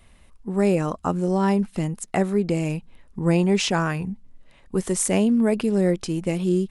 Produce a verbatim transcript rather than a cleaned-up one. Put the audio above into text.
rail of the line fence every day, rain or shine, with the same regularity that he